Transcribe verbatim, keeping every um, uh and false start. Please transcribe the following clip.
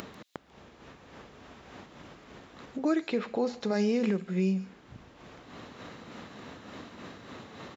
горький вкус твоей любви.